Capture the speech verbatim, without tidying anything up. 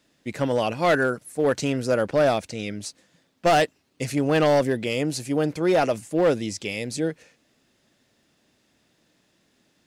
become a lot harder for teams that are playoff teams. But if you win all of your games, if you win three out of four of these games, you're